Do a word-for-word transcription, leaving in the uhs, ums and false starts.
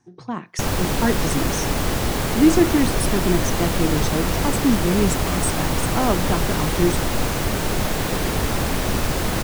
plaques, and heart disease. Researchers spent the next decade or so testing various aspects of Doctor Author's